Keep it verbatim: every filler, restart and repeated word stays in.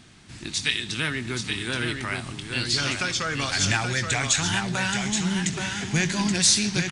It's, it's very good to be very, very proud. Yes. Yeah, thanks very much. And now we're Deutschland bound. We're going to see the